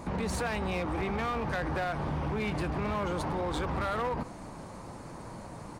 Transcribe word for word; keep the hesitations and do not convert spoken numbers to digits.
Писание времен, когда выйдет множество лжепророков.